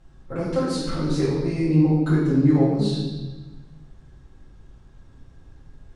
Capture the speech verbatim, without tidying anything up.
But I don't suppose it will be any more good than yours.